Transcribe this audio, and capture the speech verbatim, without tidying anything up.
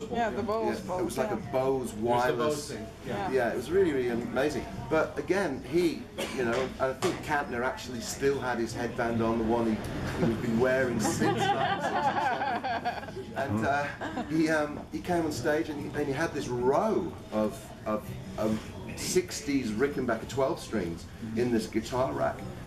Yeah, the Bose. Yeah, it was like yeah. a Bose wireless. The Bose yeah. yeah, it was really, really amazing. But again, he, you know, I think Kantner actually still had his headband on, the one he, he had been wearing since nineteen sixty-seven. And uh, he um, he came on stage and he, and he had this row of of, of sixties Rickenbacker twelve strings in this guitar rack.